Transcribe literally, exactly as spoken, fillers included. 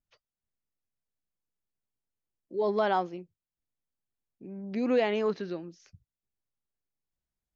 والله العظيم. بيقولوا يعني ايه اوتوزومز.